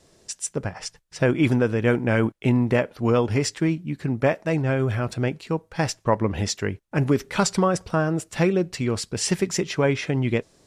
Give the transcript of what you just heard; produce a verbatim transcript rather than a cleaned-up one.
It's the best. So even though they don't know in-depth world history, you can bet they know how to make your pest problem history. And with customized plans tailored to your specific situation, you get